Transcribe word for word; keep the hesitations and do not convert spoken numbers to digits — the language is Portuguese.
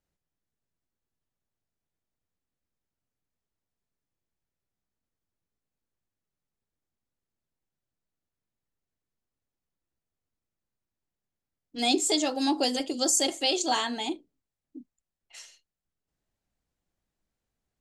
Nem que seja alguma coisa que você fez lá, né?